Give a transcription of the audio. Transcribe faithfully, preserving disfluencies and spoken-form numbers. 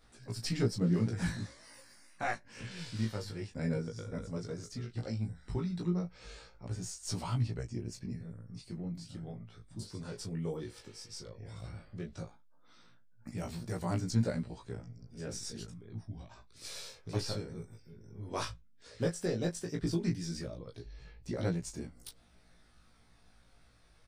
Also T-Shirts bei dir unter. Nee, fast recht. Nein, also das ist ein ganz normales weißes T-Shirt. Ich habe eigentlich einen Pulli drüber, aber es ist zu warm hier bei dir. Das bin ich nicht gewohnt. Nicht gewohnt. Fußbodenheizung läuft. Das ist ja auch ja. Winter. Ja, der Wahnsinns-Wintereinbruch, gell. Ja, das ist echt. Huah. Was, äh, uh, letzte, letzte Episode dieses Jahr, Leute. Die allerletzte.